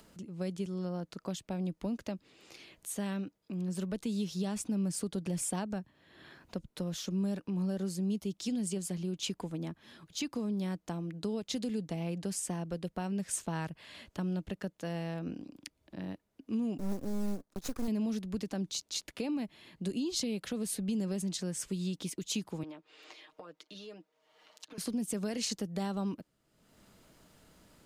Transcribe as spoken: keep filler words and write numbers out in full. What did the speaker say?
Виділила також певні пункти. Це зробити їх ясними суто для себе, тобто, щоб ми могли розуміти, які у нас є взагалі очікування. Очікування там до, чи до людей, до себе, до певних сфер. Там, наприклад, е, е, ну, очікування не можуть бути там чіткими до інших, якщо ви собі не визначили свої якісь очікування. От, і наступне це вирішити, де вам